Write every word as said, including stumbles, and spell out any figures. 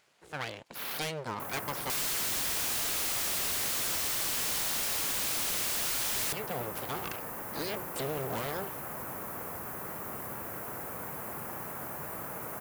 three single episodes. How you doing today? I'm doing well.